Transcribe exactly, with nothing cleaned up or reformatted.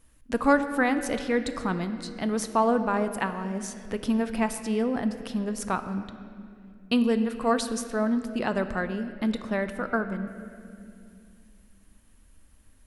The court of France adhered to Clement, and was followed by its allies, the King of Castile and the King of Scotland. England, of course, was thrown into the other party and declared for Urban.